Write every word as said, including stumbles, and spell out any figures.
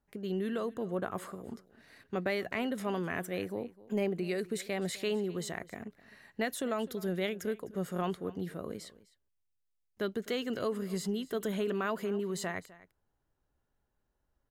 die nu lopen worden afgerond. Maar bij het einde van een maatregel nemen de jeugdbeschermers geen nieuwe zaak aan. Net zolang tot hun werkdruk op een verantwoord niveau is. Dat betekent overigens niet dat er helemaal geen nieuwe zaak